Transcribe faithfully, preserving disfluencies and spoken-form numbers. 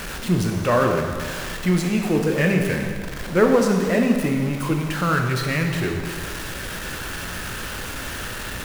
He was a darling. He was equal to anything. There wasn't anything he couldn't turn his hand to.